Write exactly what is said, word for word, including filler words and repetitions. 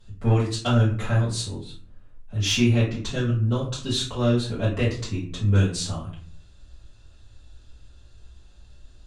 brought its own counsels, and she had determined not to disclose her identity to Mernside.